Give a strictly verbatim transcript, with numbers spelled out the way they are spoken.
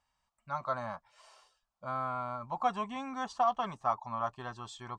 なんかね、うーん、僕はジョギングした後にさ、このラキラジを収録